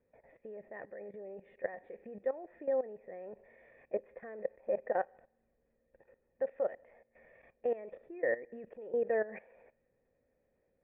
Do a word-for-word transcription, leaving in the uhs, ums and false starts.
See if that brings you any stretch. If you don't feel anything, it's time to pick up the foot. And here you can either